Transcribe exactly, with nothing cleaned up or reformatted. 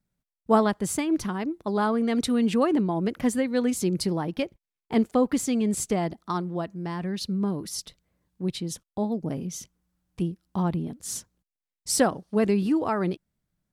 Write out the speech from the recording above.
while at the same time allowing them to enjoy the moment because they really seem to like it, and focusing instead on what matters most, which is always the audience. So, whether you are an